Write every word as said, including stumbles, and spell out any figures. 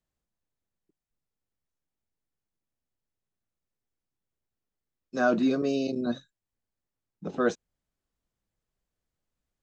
Now, do you mean the first